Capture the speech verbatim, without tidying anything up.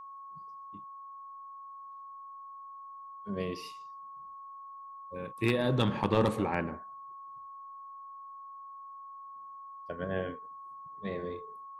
ماشي. آه، ايه اقدم حضارة في العالم؟ تمام. مية مية.